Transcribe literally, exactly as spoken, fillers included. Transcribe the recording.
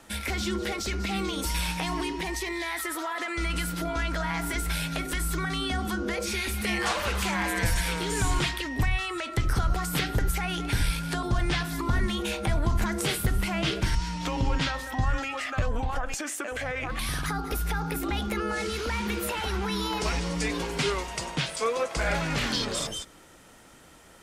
Cause you pinching pennies, and we pinching asses while them niggas pouring glasses. If it's money over bitches, then overcast us. You know, make it rain, make the club precipitate. Throw enough money and we'll participate. Throw enough money and we'll participate. Hocus pocus, make the money levitate. We in it. One big girl, full of